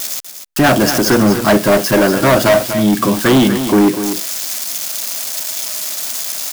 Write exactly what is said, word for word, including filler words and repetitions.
Teadlaste sõnul aitavad sellele kaasa nii kofeiin kui